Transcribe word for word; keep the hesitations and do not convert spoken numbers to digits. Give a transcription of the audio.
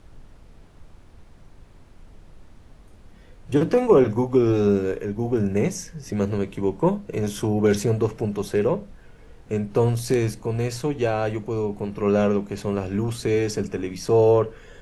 Yo tengo el Google, el Google Nest, si más no me equivoco, en su versión dos punto cero. Entonces, con eso ya yo puedo controlar lo que son las luces, el televisor.